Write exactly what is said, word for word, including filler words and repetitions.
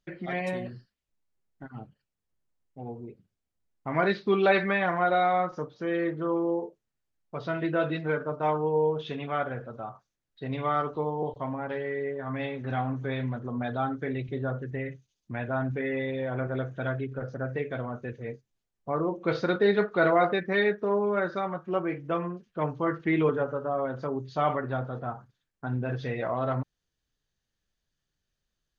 अच्छा में। जी। हाँ, वो भी। हमारी स्कूल लाइफ में हमारा सबसे जो पसंदीदा दिन रहता था वो शनिवार रहता था। शनिवार को हमारे हमें ग्राउंड पे मतलब मैदान पे लेके जाते थे। मैदान पे अलग अलग तरह की कसरतें करवाते थे। और वो कसरतें जब करवाते थे तो ऐसा मतलब एकदम कंफर्ट फील हो जाता था, ऐसा उत्साह बढ़ जाता था अंदर से। और